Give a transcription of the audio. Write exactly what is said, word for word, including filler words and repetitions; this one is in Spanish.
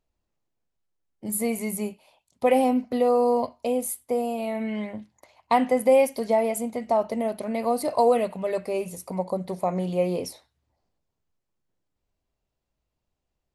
Sí, sí, sí. Por ejemplo, este, mm, antes de esto, ¿ya habías intentado tener otro negocio? O bueno, como lo que dices, como con tu familia y eso.